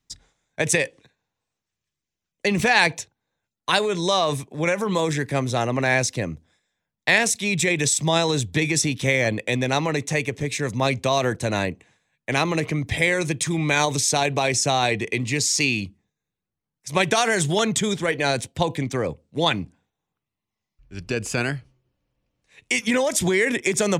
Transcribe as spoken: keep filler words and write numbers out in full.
That's it. In fact, I would love, whenever Mosier comes on, I'm going to ask him, ask E J to smile as big as he can, and then I'm going to take a picture of my daughter tonight, and I'm going to compare the two mouths side by side and just see. Because my daughter has one tooth right now that's poking through. One. Is it dead center? It, you know what's weird? It's on the